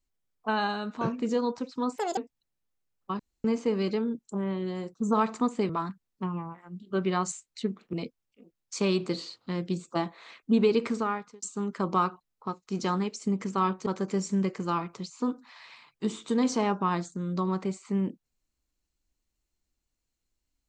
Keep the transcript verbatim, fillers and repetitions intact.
Ee, patlıcan oturtması severim. Başka ne severim? Ee, kızartma severim ben. Ee, bu da biraz Türk hani şeydir e, bizde. Biberi kızartırsın, kabak, patlıcan hepsini kızartır, patatesini de kızartırsın. Üstüne şey yaparsın, domatesin